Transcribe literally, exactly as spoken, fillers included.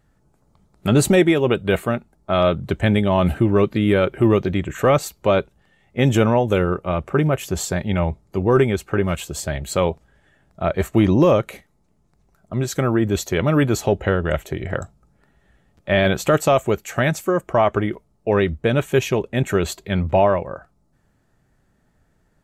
Now, this may be a little bit different uh, depending on who wrote the uh, who wrote the deed of trust, but in general, they're uh, pretty much the same. You know, the wording is pretty much the same. So uh, if we look, I'm just going to read this to you. I'm going to read this whole paragraph to you here. And it starts off with transfer of property or a beneficial interest in borrower.